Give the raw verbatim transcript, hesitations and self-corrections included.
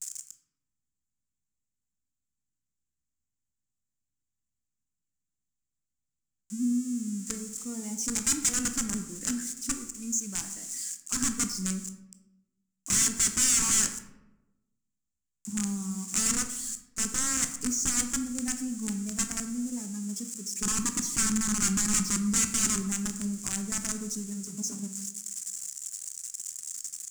बिल्कुल ऐसे लगता है मुझे मजबूर है, इतनी सी बात है और कुछ नहीं। और पता है हाँ और पता है इस साल तो मुझे ना कहीं घूमने का टाइम नहीं मिला, ना मुझे कुछ थोड़ा भी कुछ काम नहीं मिला, ना मैं जिम जा पाई, ना मैं कहीं और जा पाई, कुछ चीज़ें मुझे पसंद है।